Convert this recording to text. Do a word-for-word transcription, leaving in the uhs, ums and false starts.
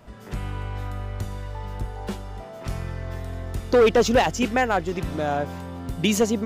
তো এটা ছিল অ্যাচিভমেন্ট। আর যদি ডিসঅ্যাচিভমেন্ট